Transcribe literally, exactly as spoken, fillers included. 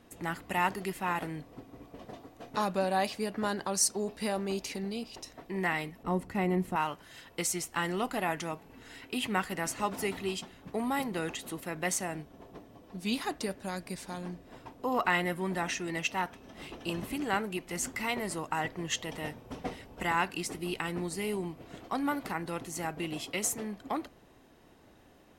nach Prag gefahren. Aber reich wird man als Au-pair-Mädchen nicht. Nein, auf keinen Fall. Es ist ein lockerer Job. Ich mache das hauptsächlich, um mein Deutsch zu verbessern. Wie hat dir Prag gefallen? Oh, eine wunderschöne Stadt. In Finnland gibt es keine so alten Städte. Prag ist wie ein Museum und man kann dort sehr billig essen und